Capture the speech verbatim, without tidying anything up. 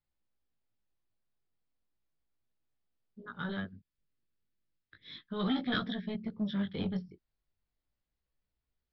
لا لا، هو اقول لك القطر فاتك ومش عارفه ايه بس.